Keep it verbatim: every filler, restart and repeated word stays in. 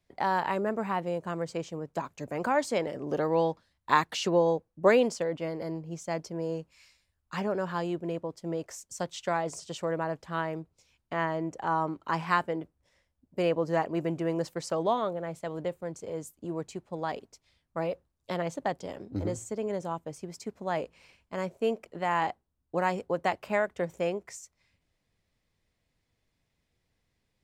Uh, I remember having a conversation with Doctor Ben Carson, a literal, actual brain surgeon, and he said to me, I don't know how you've been able to make s- such strides in such a short amount of time, and um, I haven't been able to do that. And we've been doing this for so long. And I said, well, the difference is you were too polite, right? And I said that to him. Mm-hmm. And as sitting in his office, he was too polite. And I think that what I what that character thinks